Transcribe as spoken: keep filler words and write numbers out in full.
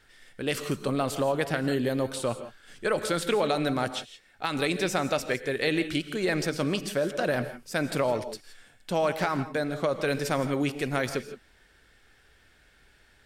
F sjutton-landslaget här nyligen också. Gör också en strålande match. Andra intressanta aspekter. Eli Pikku jämställd som mittfältare centralt. Tar kampen, sköter den tillsammans med Wickenheiser.